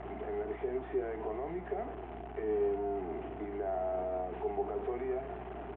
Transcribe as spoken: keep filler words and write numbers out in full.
emergencia económica eh, y la convocatoria